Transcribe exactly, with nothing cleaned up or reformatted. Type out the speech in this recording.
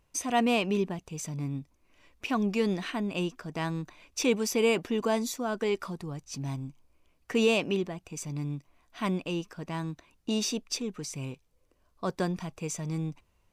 사람의 밀밭에서는 평균 한 에이커당 칠 부셀에 불과한 수확을 거두었지만 그의 밀밭에서는 한 에이커당 이십칠 부셀, 어떤 밭에서는